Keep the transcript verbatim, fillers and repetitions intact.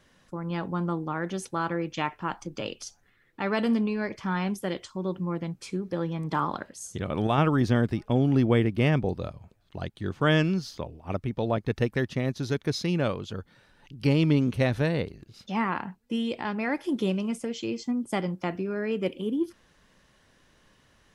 California won the largest lottery jackpot to date. I read in the New York Times that it totaled more than two billion dollars. You know, lotteries aren't the only way to gamble, though. Like your friends, a lot of people like to take their chances at casinos or gaming cafes. Yeah. The American Gaming Association said in February that eighty